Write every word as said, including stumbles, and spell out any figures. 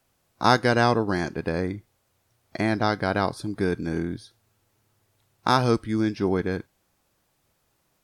I got out a rant today, and I got out some good news. I hope you enjoyed it.